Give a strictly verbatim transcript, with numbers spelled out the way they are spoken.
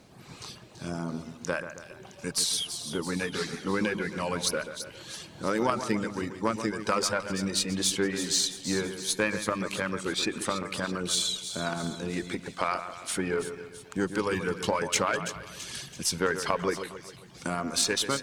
um, that it's that we need to we need to acknowledge that. I think one thing that we one thing that does happen in this industry is you stand in front of the cameras, or you sit in front of the cameras, um, and you get picked apart for your your ability to apply your trade. It's a very public um, assessment.